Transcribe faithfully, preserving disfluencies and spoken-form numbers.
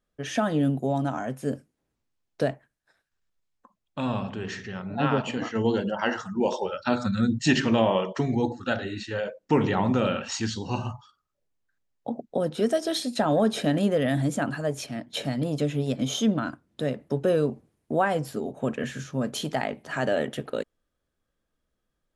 上一任国王的儿子。对，啊，对，是这样的。了解了吗？那确实，我感觉还是很落后的。他可能继承了中国古代的一些不良的习俗。我我觉得就是掌握权力的人很想他的权权力就是延续嘛，对，不被外族或者是说替代他的这个